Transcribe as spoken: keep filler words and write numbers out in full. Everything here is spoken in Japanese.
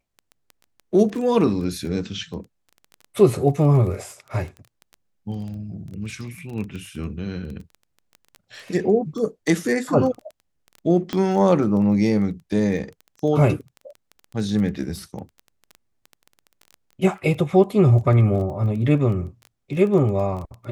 オープンワールドですよね、確か。そうです。オープンワールドです。はい。ああ、面白そうですよね。で、オープン、エフエフ のはい。オープンワールドのゲームって、フォーティーはい。初めてですか？いや、えっと、じゅうよんの他にも、あの、じゅういち、じゅういちは、